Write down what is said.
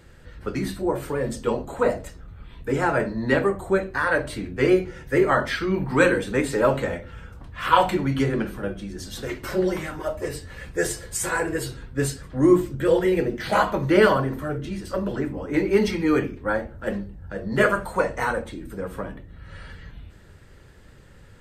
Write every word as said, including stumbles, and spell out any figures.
But these four friends don't quit. They have a never quit attitude. They, they are true gritters. And they say, okay, how can we get him in front of Jesus? And so they pull him up this, this side of this, this roof building, and they drop him down in front of Jesus. Unbelievable. In, ingenuity, right? A, a never quit attitude for their friend.